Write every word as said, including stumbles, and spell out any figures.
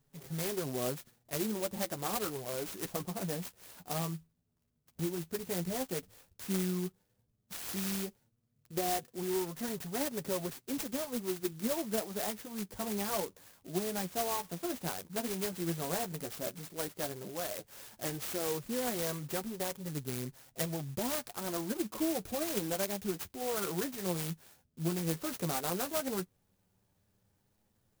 commander was, and even what the heck a modern was, if I'm honest. Um, it was pretty fantastic to see that we were returning to Ravnica, which incidentally was the guild that was actually coming out when I fell off the first time. Nothing against the original Ravnica set, just life got in the way. And so here I am, jumping back into the game, and we're back on a really cool plane that I got to explore originally when it had first come out. Now, I'm not talking... Re-